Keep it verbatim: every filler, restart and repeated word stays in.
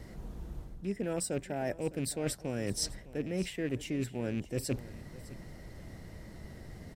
You can also try open source clients, but make sure to choose one that's a